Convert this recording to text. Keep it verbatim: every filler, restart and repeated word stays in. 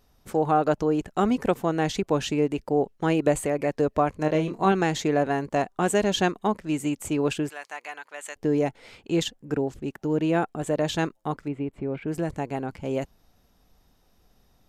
Hallgatóit, a mikrofonnál Sipos Ildikó, mai beszélgető partnereim Almási Levente, az er es em akvizíciós üzletágának vezetője, és Gróf Viktória, az er es em akvizíciós üzletágának helyettese.